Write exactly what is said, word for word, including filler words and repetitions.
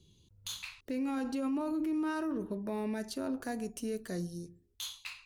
Piŋo jo mogo gimaro ruko bongo macol ka gitye ka yec?